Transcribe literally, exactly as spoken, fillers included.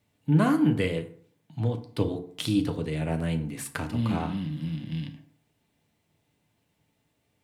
なんでもっと大きいとこでやらないんですかとか、うんうんうんうん